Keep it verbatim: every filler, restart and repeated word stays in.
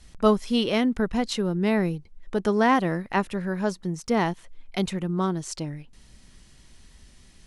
Both he and Perpetua married, but the latter, after her husband's death, entered a monastery.